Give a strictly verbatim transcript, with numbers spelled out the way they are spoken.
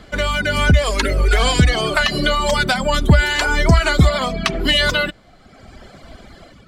No, no, no, no, no, no. I know what I want where I wanna go. Me and